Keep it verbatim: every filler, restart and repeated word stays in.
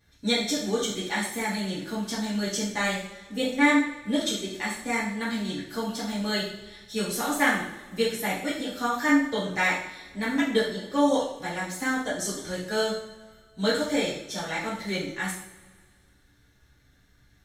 Nhận chức búa Chủ tịch a sê an hai nghìn không trăm hai mươi trên tay, Việt Nam, nước Chủ tịch a sê an năm hai nghìn không trăm hai mươi, hiểu rõ rằng việc giải quyết những khó khăn tồn tại, nắm bắt được những cơ hội và làm sao tận dụng thời cơ mới có thể chèo lái con thuyền a sê an.